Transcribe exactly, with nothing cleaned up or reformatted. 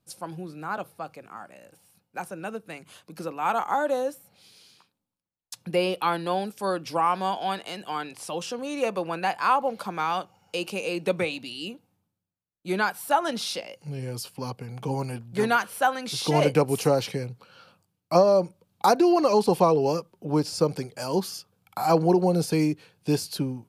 from who's not a fucking artist. That's another thing, because a lot of artists, they are known for drama on in, on social media, but when that album come out, aka DaBaby, you're not selling shit. Yeah, it's flopping. Going to you're double, not selling it's shit. Going to double trash can. Um, I do want to also follow up with something else. I would want to say this to